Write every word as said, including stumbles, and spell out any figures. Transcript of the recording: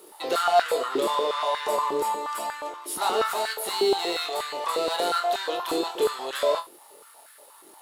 darlo. Salvație, împăratul tuturor.